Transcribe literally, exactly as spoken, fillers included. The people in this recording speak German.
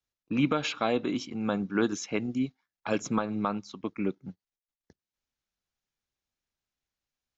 Lieber schreibe ich in mein blödes Handy, als meinen Mann zu beglücken.